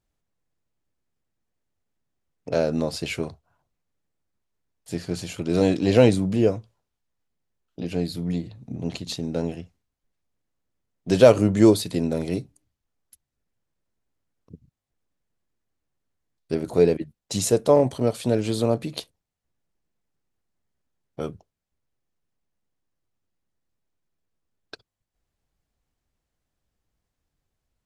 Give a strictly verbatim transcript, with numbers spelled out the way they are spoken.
Ah, non, c'est chaud. C'est que c'est chaud. Les gens, les gens, ils oublient, hein. Les gens, ils oublient. Donc, c'est une dinguerie. Déjà, Rubio, c'était une dinguerie. Il avait quoi? Il avait dix-sept ans en première finale Jeux Olympiques. Euh,